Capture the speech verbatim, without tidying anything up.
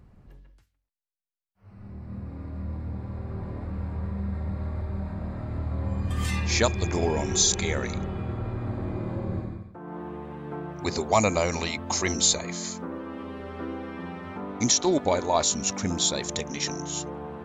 Shut the door on Scary with the one and only CrimSafe. Installed by licensed CrimSafe technicians.